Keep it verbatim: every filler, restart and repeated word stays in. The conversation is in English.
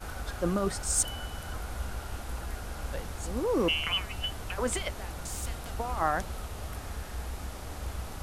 The most. Ooh. That was it. That set the bar.